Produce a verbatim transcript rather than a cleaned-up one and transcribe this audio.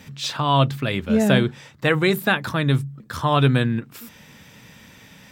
charred flavour. Yeah. So there is that kind of cardamom